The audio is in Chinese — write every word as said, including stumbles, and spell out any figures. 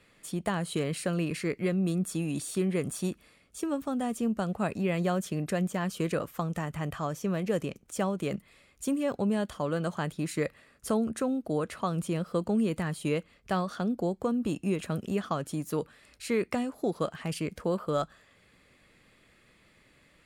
其大选胜利是人民给予新任期。新闻放大镜板块依然邀请专家学者放大探讨新闻热点焦点。今天我们要讨论的话题是，从中国创建核工业大学到韩国关闭岳城一号机组，是该护核还是脱核？